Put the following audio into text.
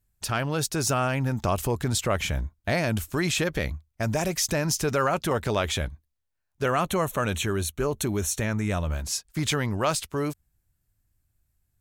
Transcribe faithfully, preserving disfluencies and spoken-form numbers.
Timeless design and thoughtful construction, and free shipping, and that extends to their outdoor collection. Their outdoor furniture is built to withstand the elements, featuring rust-proof.